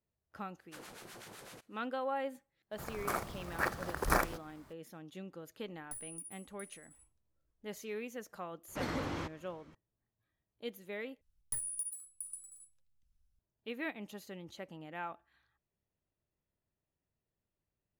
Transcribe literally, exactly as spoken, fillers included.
concrete. Manga-wise, a series came out with a storyline based on Junko's kidnapping and torture. The series is called seventeen years old. It's very... If you're interested in checking it out,